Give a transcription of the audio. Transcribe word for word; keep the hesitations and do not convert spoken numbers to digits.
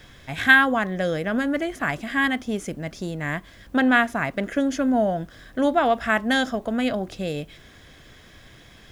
ห้าวันเลยแล้วมันไม่ได้สายแค่ห้านาทีสิบนาทีนะมันมาสายเป็นครึ่งชั่วโมงรู้เปล่าว่าพาร์ทเนอร์เขาก็ไม่โอเค